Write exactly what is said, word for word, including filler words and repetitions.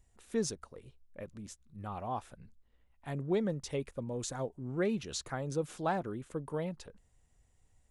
physically, at least not often, and women take the most outrageous kinds of flattery for granted.